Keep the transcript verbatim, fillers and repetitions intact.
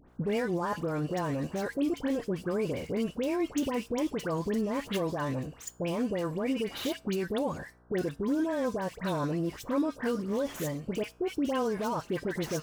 Rare lab-grown diamonds are independently graded and guaranteed identical to natural diamonds, and they're ready to ship to your door. Go to Blue Nile dot com and use promo code LISTEN to get fifty dollars off your purchase of